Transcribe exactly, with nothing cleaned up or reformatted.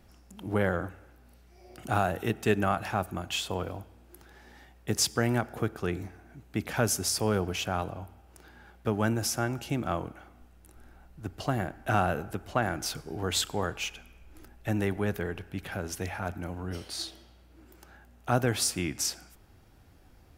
where uh, it did not have much soil. It sprang up quickly because the soil was shallow. But when the sun came out, the plant, uh, the plants were scorched, and they withered because they had no roots. Other seeds